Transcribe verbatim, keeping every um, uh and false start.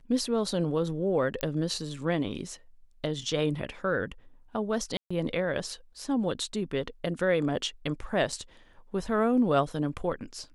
Miss Wilson was ward of Missus Rennie's, as Jane had heard, a West Indian heiress, somewhat stupid and very much impressed with her own wealth and importance.